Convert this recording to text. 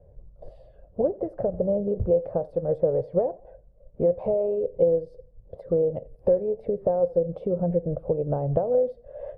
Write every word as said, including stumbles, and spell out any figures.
With this company, you'd be a customer service rep. Your pay is between thirty-two thousand two hundred forty-nine dollars